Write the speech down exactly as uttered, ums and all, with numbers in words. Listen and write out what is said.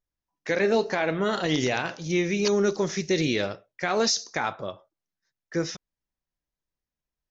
Carrer del Carme enllà hi havia una confiteria, ca l'Escapa, que